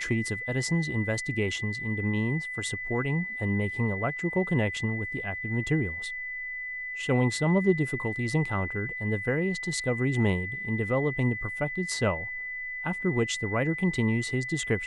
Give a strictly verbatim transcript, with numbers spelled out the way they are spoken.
treats of Edison's investigations into means for supporting and making electrical connection with the active materials, showing some of the difficulties encountered and the various discoveries made in developing the perfected cell, after which the writer continues his description